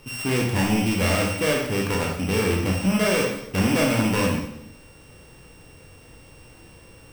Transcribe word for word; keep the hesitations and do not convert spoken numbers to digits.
그 경기가 시작될 것 같은데요. 일단 신발 명단을 한번